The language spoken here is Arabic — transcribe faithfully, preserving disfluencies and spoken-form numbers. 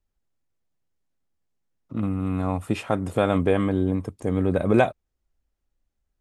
مم، هو مفيش حد فعلا بيعمل اللي انت بتعمله ده، لا.